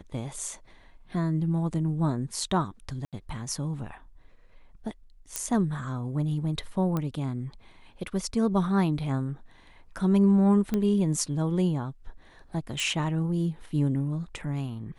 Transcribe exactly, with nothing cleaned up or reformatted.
this, and more than once stopped to let it pass over. But somehow, when he went forward again, it was still behind him, coming mournfully and slowly up, like a shadowy funeral train.